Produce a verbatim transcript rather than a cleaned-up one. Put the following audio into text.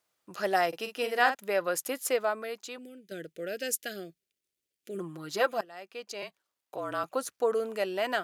भलायकी केंद्रांत वेवस्थीत सेवा मेळची म्हूण धडपडत आसतां हांव, पूण म्हजे भलायकेचें कोणाकूच पडून गेल्लें ना.